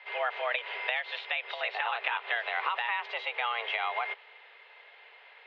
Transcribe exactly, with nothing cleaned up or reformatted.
four forty. There's the state police helicopter. There. How that, fast is he going, Joe? What?